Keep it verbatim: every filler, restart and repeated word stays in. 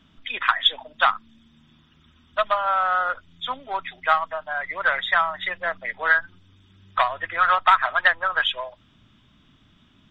地毯式轰炸。那么中国主张的呢，有点像现在美国人搞的，比方说打海湾战争的时候，